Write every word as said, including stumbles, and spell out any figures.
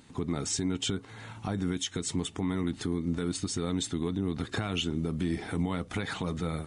kod nas. Inače, ajde već kad smo spomenuli tu devetsto sedamnaestu godinu, da kažem da bi moja prehlada